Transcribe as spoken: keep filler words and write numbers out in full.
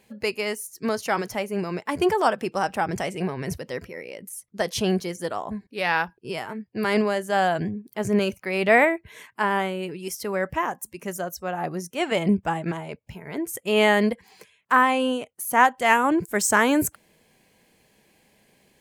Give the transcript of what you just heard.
biggest, most traumatizing moment. I think a lot of people have traumatizing moments with their periods that changes it all. Yeah. Yeah. Mine was um as an eighth grader, I used to wear pads because that's what I was given by my parents. And I sat down for science